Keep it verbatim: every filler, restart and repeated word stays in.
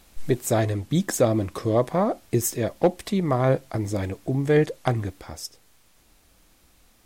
Mit seinem biegsamen Körper ist er optimal an seine Umwelt angepasst.